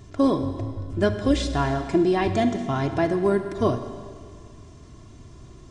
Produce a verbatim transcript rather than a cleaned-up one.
Pull. The push style can be identified by the word put.